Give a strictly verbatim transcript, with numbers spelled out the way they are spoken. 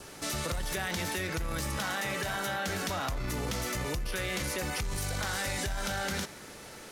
Прочь гонит и грусть, айда на рыбалку. Лучшее из всех чувств, айда на рыбалку.